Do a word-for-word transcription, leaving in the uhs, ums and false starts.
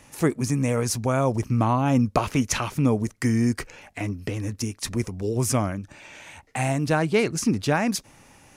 Fruit was in there as well, with Mine, Buffy Tufnell with Goog, and Benedict with Warzone. And uh, yeah, listen to James.